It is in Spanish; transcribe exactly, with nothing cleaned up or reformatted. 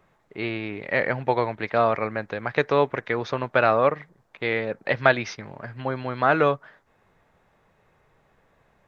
Y e- es un poco complicado realmente, más que todo porque usa un operador que es malísimo, es muy muy malo.